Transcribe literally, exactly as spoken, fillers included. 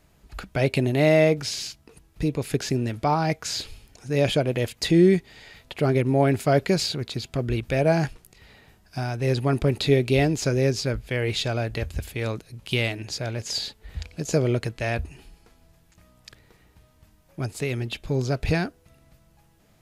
bacon and eggs, people fixing their bikes. There I shot at f two to try and get more in focus, which is probably better. Uh, there's one point two again, so there's a very shallow depth of field again. So let's let's have a look at that once the image pulls up here.